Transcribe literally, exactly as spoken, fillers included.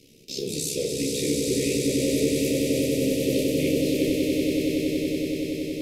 So it's a seventy-two green.